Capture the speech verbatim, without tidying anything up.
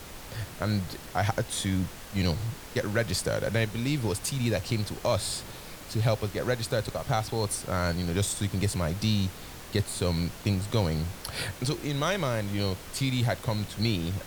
and I had to, you know, get registered. And I believe it was T D that came to us to help us get registered, took our passports, and, you know, just so you can get some I D, get some things going. And so in my mind, you know, T D had come to me